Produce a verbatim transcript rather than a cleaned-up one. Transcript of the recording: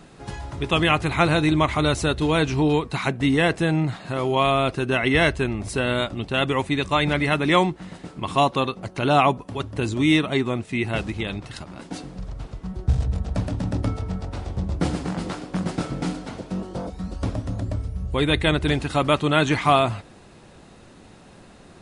بطبيعة الحال هذه المرحلة ستواجه تحديات وتداعيات سنتابع في لقائنا لهذا اليوم مخاطر التلاعب والتزوير أيضا في هذه الانتخابات. وإذا كانت الانتخابات ناجحة